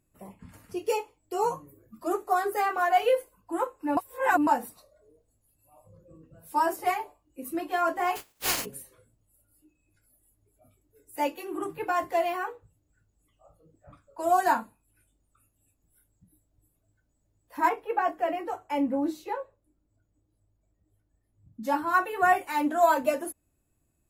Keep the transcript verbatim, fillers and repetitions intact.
ठीक है, तो ग्रुप कौन सा है हमारा? ये ग्रुप नंबर फर्स्ट फर्स्ट है। इसमें क्या होता है? सेकेंड ग्रुप की बात करें हम, कोरोला। थर्ड की बात करें तो एंड्रोशियम। जहां भी वर्ड एंड्रो आ गया तो